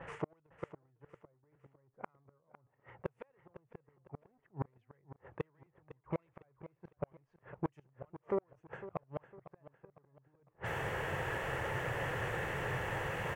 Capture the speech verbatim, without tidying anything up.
for the Federal Reserve by raising rates on their own. The Fed has only said they're going to raise rates. They raised them twenty-five basis points, which is one fourth of one percent.